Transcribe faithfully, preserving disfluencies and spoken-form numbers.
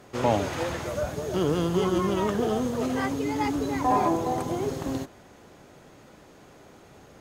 Bom.